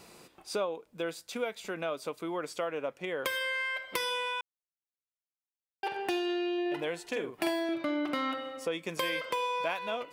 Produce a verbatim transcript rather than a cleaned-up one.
So there's two extra notes. So if we were to start it up here, and there's two. So you can see that note